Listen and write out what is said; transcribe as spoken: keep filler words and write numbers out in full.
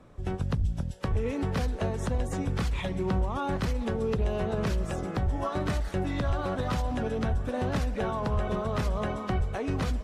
انت الاساسي حلو وعاقل وراسي، وانا اختياري عمر ما تراجع وراه. ايوه